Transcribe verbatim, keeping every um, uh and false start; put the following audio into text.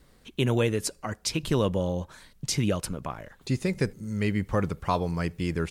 in a way that's articulable to the ultimate buyer. Do you think that maybe part of the problem might be there's